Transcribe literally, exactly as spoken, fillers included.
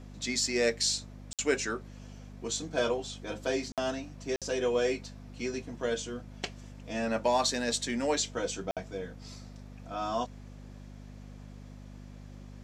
G C X switcher with some pedals. Got a Phase ninety, T S eight oh eight, Keeley compressor, and a Boss N S two noise suppressor back there. Uh,